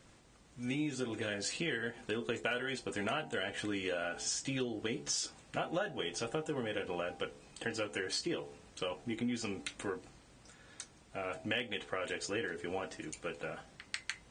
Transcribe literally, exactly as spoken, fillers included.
These little guys here, they look like batteries, but they're not. They're actually uh, steel weights, not lead weights. I thought they were made out of lead, but turns out they're steel. So you can use them for uh, magnet projects later if you want to, but uh,